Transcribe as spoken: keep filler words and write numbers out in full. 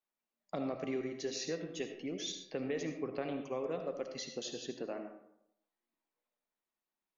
En la priorització d'objectius també és important incloure la participació ciutadana.